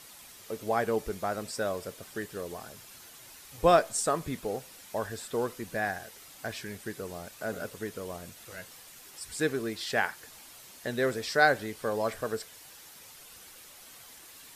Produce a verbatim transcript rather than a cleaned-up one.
like wide open by themselves at the free throw line. But some people are historically bad at shooting free throw line at, at the free throw line. Correct. Specifically Shaq. And there was a strategy for a large part of his